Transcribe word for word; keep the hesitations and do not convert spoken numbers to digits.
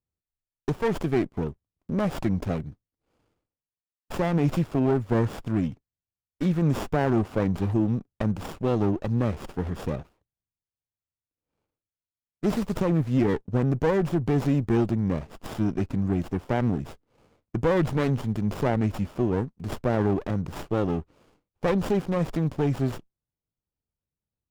The first of April, nesting time. Psalm eighty-four, verse three. Even the sparrow finds a home, and the swallow a nest for herself. This is the time of year when the birds are busy building nests so that they can raise their families. The birds mentioned in Psalm eighty-four, the sparrow and the swallow, find safe nesting places